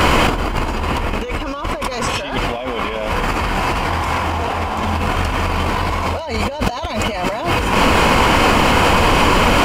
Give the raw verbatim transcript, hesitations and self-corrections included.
Did it come off that guy's truck? Sheet plywood, yeah. Well, you got that on camera.